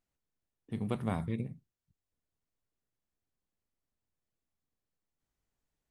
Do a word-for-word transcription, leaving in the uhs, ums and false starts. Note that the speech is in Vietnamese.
Thế cũng vất vả phết đấy.